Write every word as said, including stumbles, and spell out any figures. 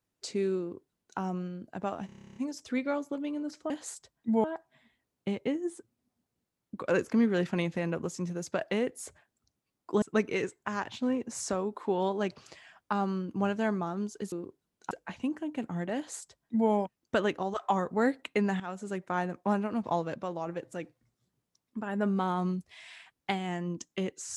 to um about I think it's three girls living in this forest. What? It is. It's gonna be really funny if they end up listening to this, but it's like it's actually so cool. Like, um, one of their moms is I think like an artist. Whoa. But like all the artwork in the house is like by them. Well, I don't know if all of it, but a lot of it's like by the mom, and it's